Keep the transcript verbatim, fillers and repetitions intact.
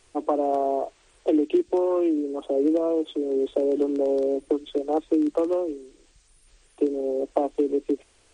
para el equipo y nos ayuda, sabe dónde posicionarse y todo, y tiene fácil decir